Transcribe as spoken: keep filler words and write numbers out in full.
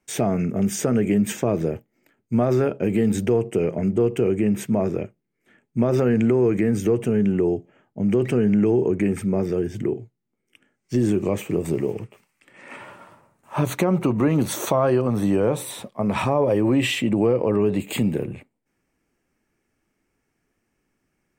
son, and son against father, mother against daughter, and daughter against mother, mother-in-law against daughter-in-law, and daughter-in-law against mother-in-law. This is the gospel of the Lord. I have come to bring fire on the earth, and how I wish it were already kindled.